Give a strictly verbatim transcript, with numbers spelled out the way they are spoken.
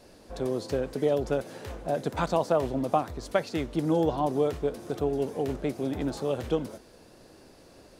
To us to, to be able to, uh, to pat ourselves on the back, especially given all the hard work that, that all, of, all the people in Inisilla have done.